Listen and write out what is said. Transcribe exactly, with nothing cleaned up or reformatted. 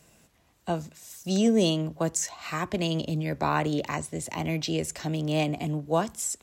of feeling what's happening in your body as this energy is coming in and what's